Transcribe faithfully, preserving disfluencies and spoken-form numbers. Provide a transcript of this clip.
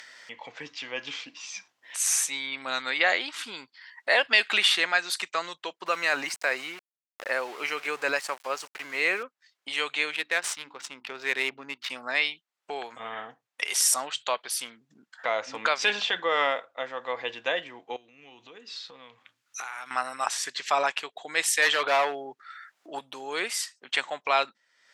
Em competitivo é difícil. Sim, mano. E aí, enfim, é meio clichê, mas os que estão no topo da minha lista aí, é, eu joguei o The Last of Us o primeiro e joguei o G T A cinco, assim, que eu zerei bonitinho, né? E, pô, uhum. esses são os top, assim. Cara, são nunca muito... vi. Você já chegou a, a jogar o Red Dead, ou um ou dois? Ou... Ah, mano, nossa, se eu te falar que eu comecei a jogar o o dois, eu tinha comprado,